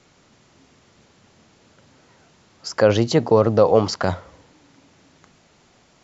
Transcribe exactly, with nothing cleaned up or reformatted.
скажите города омска